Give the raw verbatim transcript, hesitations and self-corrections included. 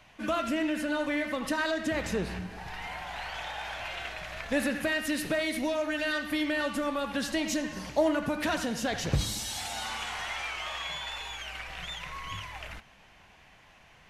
Bugs Henderson over here from Tyler, Texas. This is Fancy Space, world-renowned female drummer of distinction on the percussion section.